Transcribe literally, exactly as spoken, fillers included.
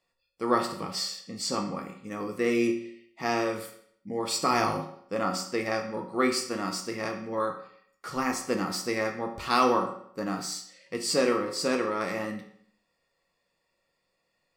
the rest of us in some way. You know, they have more style than us. They have more grace than us. They have more class than us. They have more power than us, et cetera, et cetera. And